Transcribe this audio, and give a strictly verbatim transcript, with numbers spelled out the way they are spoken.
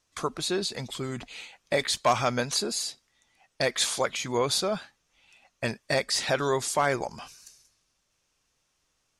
purposes include X bahamensis, X flexuosa, and X heterophyllum.